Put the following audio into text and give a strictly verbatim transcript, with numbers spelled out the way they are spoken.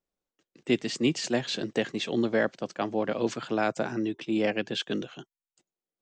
Dit is niet slechts een technisch onderwerp dat kan worden overgelaten aan nucleaire deskundigen.